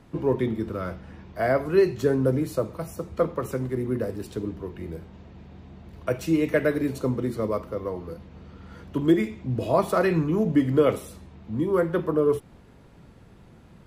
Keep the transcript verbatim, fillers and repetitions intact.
Protein की तरह है। एवरेज जनरली सबका सत्तर परसेंट करीब ही डाइजेस्टेबल प्रोटीन है। अच्छी एक कैटेगरी कंपनीज का बात कर रहा हूं मैं। तो मेरी बहुत सारे न्यू बिगनर्स, न्यू एंटरप्रेन्योर्स